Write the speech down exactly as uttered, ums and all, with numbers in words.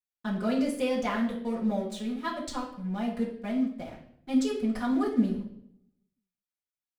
I'm going to sail down to Fort Moultrie and have a talk with my good friends there, and you can come with me."